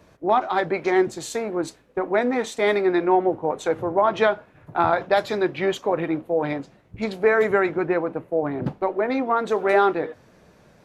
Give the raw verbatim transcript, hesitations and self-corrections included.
What I began to see was that when they're standing in the normal court, so for Roger, uh, that's in the juice court hitting forehands, he's very, very good there with the forehand. But when he runs around it,